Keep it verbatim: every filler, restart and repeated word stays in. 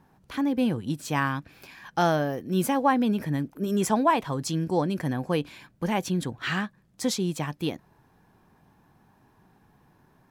他那边有一家，呃，你在外面，你可能你你从外头经过，你可能会不太清楚，哈，这是一家店。